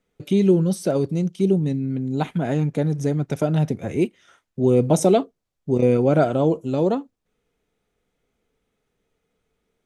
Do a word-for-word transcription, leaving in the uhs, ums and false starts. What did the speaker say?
كيلو ونص او اتنين كيلو من من اللحمه ايا كانت زي ما اتفقنا هتبقى ايه، وبصله، وورق رو- لورا.